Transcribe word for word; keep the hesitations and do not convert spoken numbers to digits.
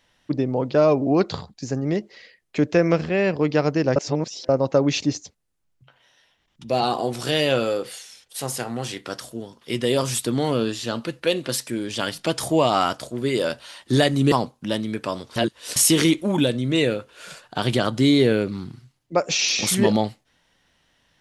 ou des mangas ou autres, des animés, que tu aimerais regarder là, qui sont dans ta wishlist? Bah, en vrai, euh, pff, sincèrement, j'ai pas trop, hein. Et d'ailleurs, justement, euh, j'ai un peu de peine parce que j'arrive pas trop à trouver euh, l'animé, pardon, l'animé, pardon, la série ou l'animé euh, à regarder euh, Bah, je en ce suis moment.